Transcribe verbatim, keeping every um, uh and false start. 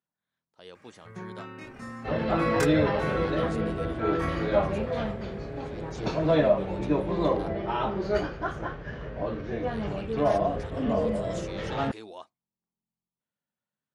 他也不想知道。常常要一个不是啊，不是，哦，这个知道啊，取出来给我。